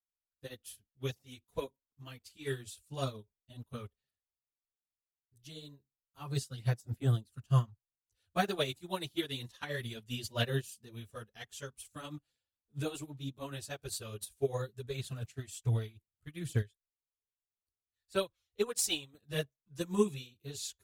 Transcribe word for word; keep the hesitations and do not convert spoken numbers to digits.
that with the, quote, my tears flow, end quote, Jane obviously had some feelings for Tom. By the way, if you want to hear the entirety of these letters that we've heard excerpts from, those will be bonus episodes for the Based on a True Story producers. So it would seem that the movie is